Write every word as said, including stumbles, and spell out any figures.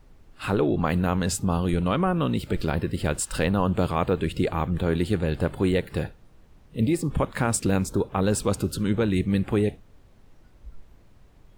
Hallo, mein Name ist Mario Neumann und ich begleite dich als Trainer und Berater durch die abenteuerliche Welt der Projekte. In diesem Podcast lernst du alles, was du zum Überleben in Projekten